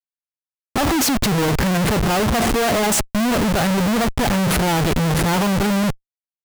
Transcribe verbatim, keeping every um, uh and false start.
Auch in Südtirol können Verbraucher vorerst nur über eine direkte Anfrage in Erfahrung bringen,